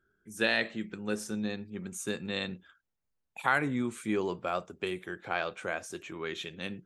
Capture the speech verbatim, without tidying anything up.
Zach, you've been listening, you've been sitting in. How do you feel about the Baker Kyle Trask situation? And